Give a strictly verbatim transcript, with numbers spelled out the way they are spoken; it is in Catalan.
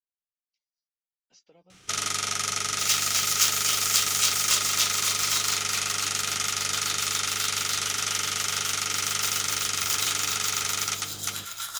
Es troba